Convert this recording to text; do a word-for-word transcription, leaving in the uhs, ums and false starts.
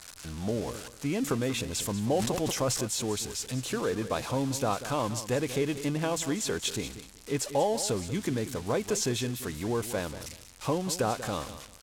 and more. The information is from multiple trusted sources and curated by Homes dot com's dedicated in-house research team. It's all so you can make the right decision for your family. Homes dot com.